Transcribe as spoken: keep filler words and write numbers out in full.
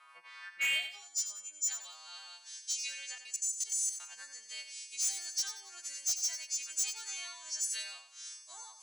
매번 전 임차와 비교를 당해서 스트레스 많았는데 입사해서 처음으로 들은 칭찬에 기분 최고네요 하셨어요. 어?